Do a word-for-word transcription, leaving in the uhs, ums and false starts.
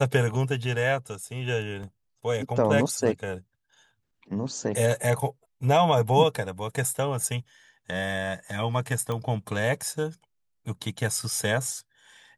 A pergunta direto, assim, já. já- Pô, é Então, não complexo, né, sei, cara? não sei. É, é... co- Não, mas boa, cara, boa questão, assim. É, é uma questão complexa, o que que é sucesso.